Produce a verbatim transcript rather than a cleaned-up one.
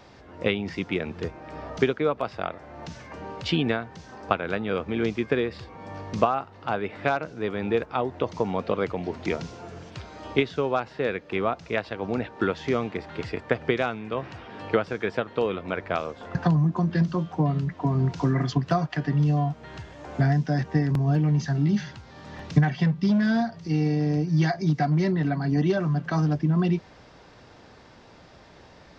e incipiente. Pero ¿qué va a pasar? China, para el año dos mil veintitrés, va a dejar de vender autos con motor de combustión. Eso va a hacer que, va, que haya como una explosión que, que se está esperando, que va a hacer crecer todos los mercados. Estamos muy contentos con, con, con los resultados que ha tenido la venta de este modelo Nissan Leaf en Argentina eh, y, y también en la mayoría de los mercados de Latinoamérica.